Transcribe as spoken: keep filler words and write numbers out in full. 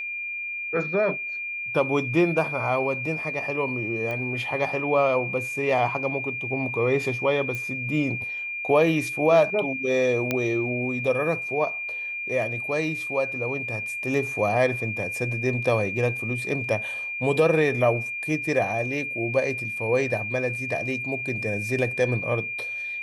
بالظبط. طب والدين ده، احنا هو الدين حاجة حلوة م- يعني مش حاجة حلوة بس، هي حاجة ممكن تكون كويسة شوية، بس الدين كويس في وقت و... بالظبط. و... ويضررك في وقت. يعني كويس في وقت لو انت هتستلف وعارف انت هتسدد امتى وهيجيلك فلوس امتى. مضر لو كتر عليك وبقت الفوائد عمالة تزيد عليك، ممكن تنزلك تامن ارض.